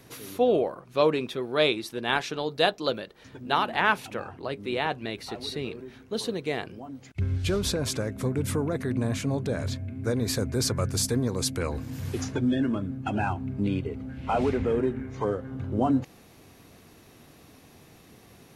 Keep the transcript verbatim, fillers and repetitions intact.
For voting to raise the national debt limit, not after, like the ad makes it seem. Listen again. Joe Sestak voted for record national debt. Then he said this about the stimulus bill. It's the minimum amount needed. I would have voted for one